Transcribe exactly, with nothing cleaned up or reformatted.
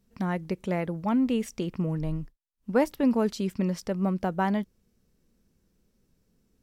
Naik declared a one-day state mourning. West Bengal Chief Minister Mamata Banerjee